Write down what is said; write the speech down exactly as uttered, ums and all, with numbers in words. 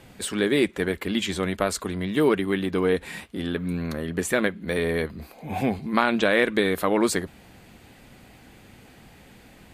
sulle vette, perché lì ci sono i pascoli migliori, quelli dove il, il bestiame eh, mangia erbe favolose che